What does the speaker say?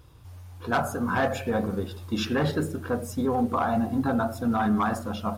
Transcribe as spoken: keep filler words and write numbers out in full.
Platz im Halbschwergewicht, die schlechteste Platzierung bei einer internationalen Meisterschaft.